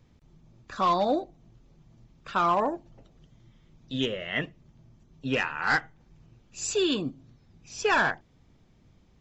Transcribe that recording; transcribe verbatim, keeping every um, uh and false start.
头头，眼眼儿，信信儿，